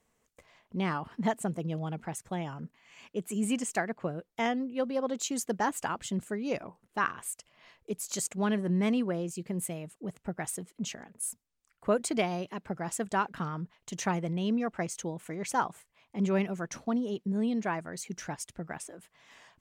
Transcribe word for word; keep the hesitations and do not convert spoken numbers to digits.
Now, that's something you'll want to press play on. It's easy to start a quote, and you'll be able to choose the best option for you, fast. It's just one of the many ways you can save with Progressive Insurance. Quote today at progressive dot com to try the Name Your Price tool for yourself and join over twenty-eight million drivers who trust Progressive.